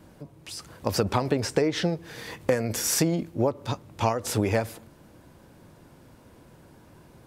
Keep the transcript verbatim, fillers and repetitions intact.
of the pumping station and see what parts we have